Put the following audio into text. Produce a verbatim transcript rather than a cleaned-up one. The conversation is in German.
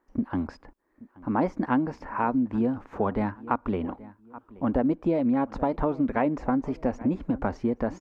Angst. Am meisten Angst haben wir vor der Ablehnung. Und damit dir im Jahr zweitausenddreiundzwanzig das nicht mehr passiert, dass